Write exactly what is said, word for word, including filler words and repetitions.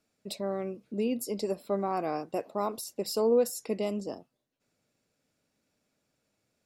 in turn leads into the fermata that prompts the soloist's cadenza.